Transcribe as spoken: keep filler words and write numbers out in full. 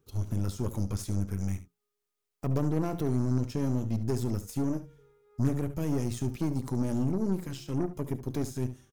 nella sua compassione per me. Abbandonato in un oceano di desolazione, mi aggrappai ai suoi piedi come all'unica scialuppa che potesse